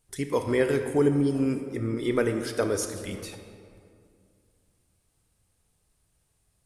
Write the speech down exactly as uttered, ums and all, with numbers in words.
betrieb auch mehrere Kohleminen im ehemaligen Stammesgebiet.